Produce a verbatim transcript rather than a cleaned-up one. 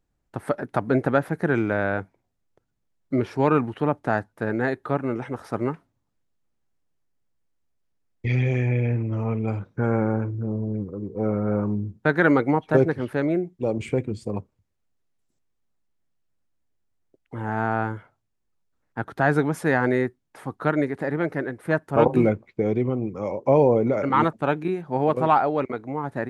طب ف... طب انت بقى فاكر ال- مشوار البطولة بتاعت نهائي القرن اللي احنا خسرناه؟ ايه نقول لك آه، آه، آم، فاكر المجموعة مش بتاعتنا كان فاكر. فيها مين؟ لا مش فاكر الصراحة. آه... انا كنت عايزك بس يعني تفكرني كده. تقريبا كان فيها هقول الترجي. لك تقريبا اه آه، كان لا معانا لا. الترجي وهو طلع اول مجموعة